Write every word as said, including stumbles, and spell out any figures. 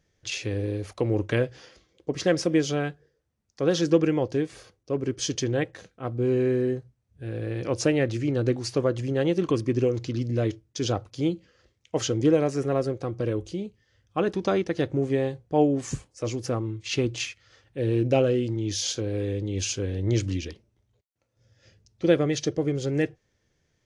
w komórkę. Pomyślałem sobie, że to też jest dobry motyw, dobry przyczynek, aby oceniać wina, degustować wina nie tylko z Biedronki, Lidla czy Żabki. Owszem, wiele razy znalazłem tam perełki, ale tutaj, tak jak mówię, połów zarzucam sieć dalej niż, niż, niż bliżej. Tutaj Wam jeszcze powiem, że net